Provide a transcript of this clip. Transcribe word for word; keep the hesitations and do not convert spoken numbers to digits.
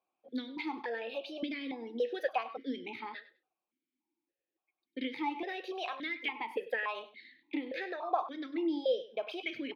น้องทำอะไรให้พี่ไม่ได้เลยมีผู้จัดการคนอื่นไหมคะหรือใครก็ได้ที่มีอำนาจการตัดสินใจหรือถ้าน้องบอกว่าน้องไม่มีเดี๋ยวพี่ไปคุยกับ